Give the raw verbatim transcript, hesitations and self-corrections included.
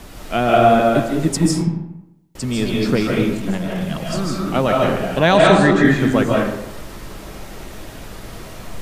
Uh, it's, it's, it's to me is a trade than anything else. I like that. And I also agree too, because like,